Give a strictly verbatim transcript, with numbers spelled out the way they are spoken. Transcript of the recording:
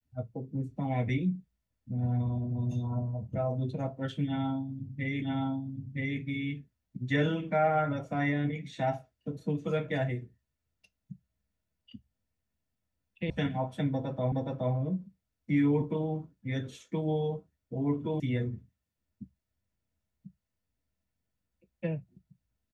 आपको पूछता हूँ अभी। अ, आपका दूसरा प्रश्न है ना, है कि जल का रासायनिक शास्त्र सूत्र क्या है? ऑप्शन ऑप्शन बताता हूँ बताता हूँ सी O two, H two O, O two, C L.